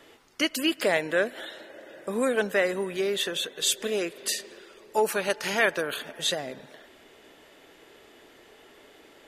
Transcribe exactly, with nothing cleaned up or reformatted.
Dit weekende horen wij hoe Jezus spreekt over het herder zijn.